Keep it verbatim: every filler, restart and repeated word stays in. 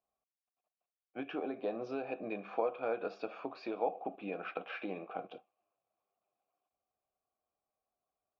Virtuelle Gänse hätten den Vorteil, dass der Fuchs sie raubkopieren statt stehlen könnte.